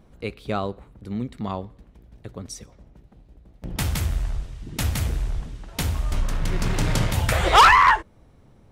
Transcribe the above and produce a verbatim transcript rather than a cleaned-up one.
é que algo de muito mal aconteceu.